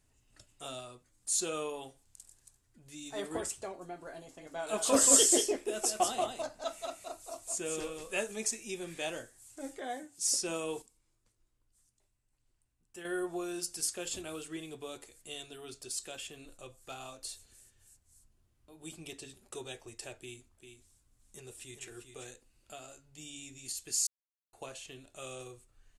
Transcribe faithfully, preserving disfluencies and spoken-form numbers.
Uh, so the, the I of ori- course don't remember anything about it. Of course, that's, that's fine. So, so that makes it even better. Okay. So there was discussion. I was reading a book, and there was discussion about. We can get to Göbekli Tepe in the future, in the future. but uh, the the specific question of